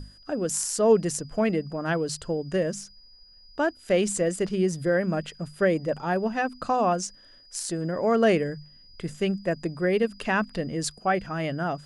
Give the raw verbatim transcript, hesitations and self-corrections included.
I was so disappointed when I was told this, but Fay says that he is very much afraid that I will have cause, sooner or later, to think that the grade of captain is quite high enough.